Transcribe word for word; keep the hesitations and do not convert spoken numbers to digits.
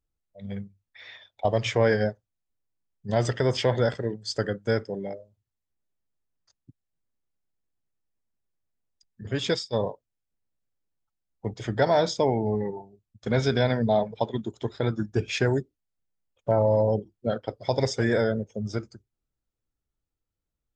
يعني تعبان شوية يعني. أنا عايزك كده تشرح لي آخر المستجدات ولا مفيش لسه. كنت في الجامعة لسه وكنت نازل يعني من على محاضرة الدكتور خالد الدهشاوي. ف يعني كانت محاضرة سيئة يعني فنزلت.